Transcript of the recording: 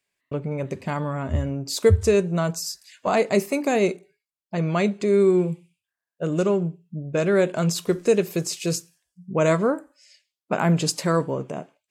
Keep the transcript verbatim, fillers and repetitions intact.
looking at the camera, and scripted, not, well, I, I think I, I might do a little better at unscripted if it's just whatever, but I'm just terrible at that.